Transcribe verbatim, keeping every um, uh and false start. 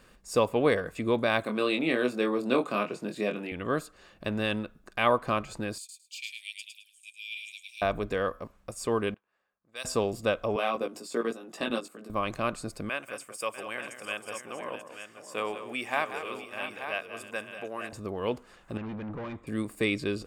self-aware. If you go back a million years, there was no consciousness yet in the universe, and then our consciousness have with their assorted vessels that allow them to serve as antennas for divine consciousness to manifest, for self-awareness to manifest in the world. So we have those, and that was then born into the world, and then we've been going through phases